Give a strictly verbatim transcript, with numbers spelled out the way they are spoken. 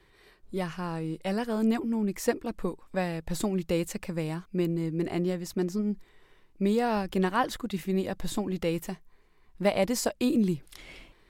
Jeg har allerede nævnt nogle eksempler på, hvad personlige data kan være. Men, men Anja, hvis man sådan mere generelt skulle definere personlige data, hvad er det så egentlig?